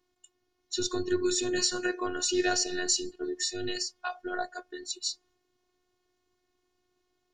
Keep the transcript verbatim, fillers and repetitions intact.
Sus contribuciones son reconocidas en las introducciones a "Flora Capensis".